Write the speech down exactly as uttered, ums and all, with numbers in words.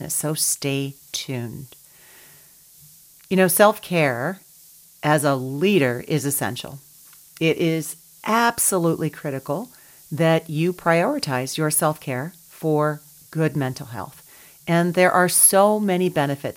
So stay tuned. You know, self-care as a leader is essential. It is absolutely critical that you prioritize your self-care for good mental health. And there are so many benefits